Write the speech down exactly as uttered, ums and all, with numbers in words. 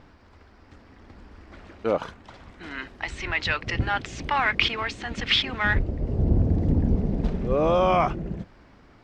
Ugh. Hmm, I see my joke did not spark your sense of humor. Ugh.